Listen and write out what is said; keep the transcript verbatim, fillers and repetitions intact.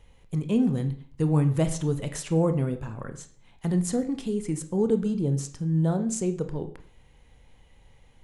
In England, they were invested with extraordinary powers, and in certain cases owed obedience to none save the Pope.